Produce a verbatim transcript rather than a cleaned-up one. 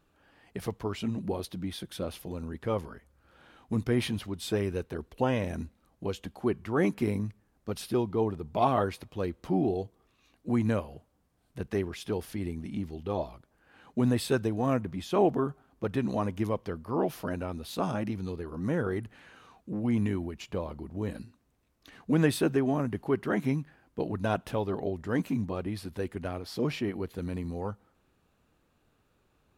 if a person was to be successful in recovery. When patients would say that their plan was to quit drinking but still go to the bars to play pool, we know that they were still feeding the evil dog. When they said they wanted to be sober but didn't want to give up their girlfriend on the side, even though they were married, we knew which dog would win. When they said they wanted to quit drinking but would not tell their old drinking buddies that they could not associate with them anymore,